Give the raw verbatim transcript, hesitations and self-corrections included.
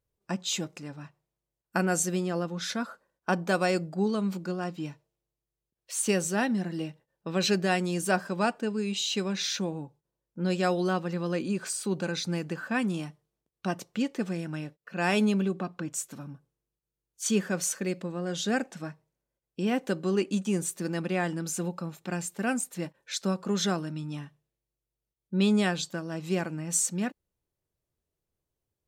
Отчетливо. Она звенела в ушах, отдавая гулом в голове. Все замерли в ожидании захватывающего шоу, но я улавливала их судорожное дыхание, подпитываемое крайним любопытством. Тихо всхлипывала жертва, и это было единственным реальным звуком в пространстве, что окружало меня. Меня ждала верная смерть,